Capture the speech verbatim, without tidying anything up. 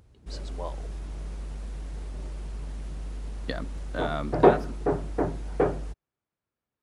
as well. Yeah. Um, that's